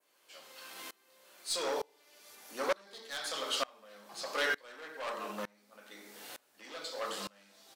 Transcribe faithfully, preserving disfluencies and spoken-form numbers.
so ఎవరైతే cancer లక్షణాలు ఉన్నాయో సపరేట్ ప్రైవేట్ వార్డులు ఉన్నాయి, మనకి డీలక్స్ వార్డులు ఉన్నాయి,